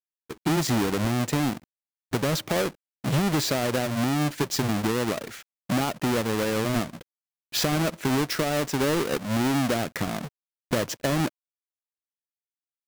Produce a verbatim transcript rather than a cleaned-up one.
easier to maintain. The best part? You decide how Noom fits into your life, not the other way around. Sign up for your trial today at Noom dot com. That's N